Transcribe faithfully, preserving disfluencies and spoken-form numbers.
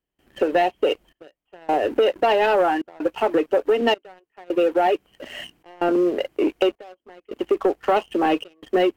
sort of assets. But, uh, they, they are owned by the public, but when they don't pay their rates, um, it, it does make it difficult for us to make ends meet.